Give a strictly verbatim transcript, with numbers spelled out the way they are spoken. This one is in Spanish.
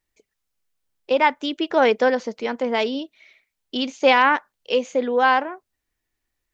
era típico de todos los estudiantes de ahí irse a ese lugar